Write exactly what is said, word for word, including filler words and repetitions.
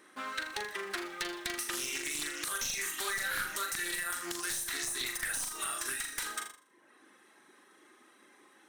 Ні ночі в боях матерям листи зрідка слали.